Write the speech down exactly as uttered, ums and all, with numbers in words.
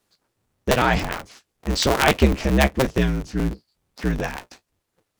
that I have. And so I can connect with them through through that.